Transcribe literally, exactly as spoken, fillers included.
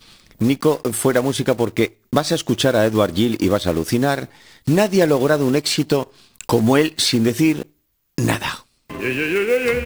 Nico, fuera música, porque vas a escuchar a Edward Gill y vas a alucinar. Nadie ha logrado un éxito como él sin decir nada.